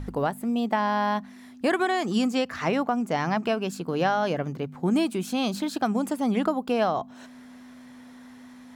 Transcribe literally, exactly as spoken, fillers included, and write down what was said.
고맙습니다. 여러분은 이은지의 가요광장 함께하고 계시고요. 여러분들이 보내주신 실시간 문자사연 읽어볼게요.